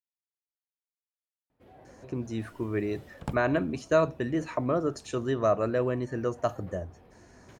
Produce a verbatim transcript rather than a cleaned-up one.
akken d-yefk ubrid, meɛna mmektaɣ-d belli tḥemmleḍ ad teččeḍ di berra lawan i telliḍ d taxeddamt.